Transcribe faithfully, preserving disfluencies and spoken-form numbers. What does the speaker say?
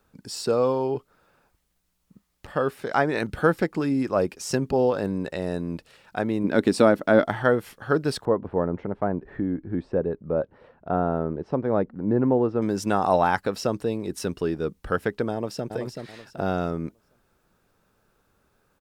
so perfect. I mean, and perfectly like simple and and I mean, okay. So I've I have heard this quote before, and I'm trying to find who who said it, but um, it's something like minimalism is not a lack of something; it's simply the perfect amount of something. Um,